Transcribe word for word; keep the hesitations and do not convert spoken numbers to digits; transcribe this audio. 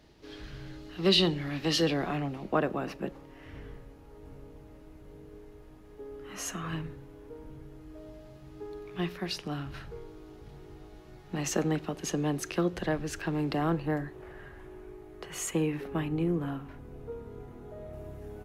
A vision or a visitor, I don't know what it was, but I saw him. My first love. And I suddenly felt this immense guilt that I was coming down here to save my new love.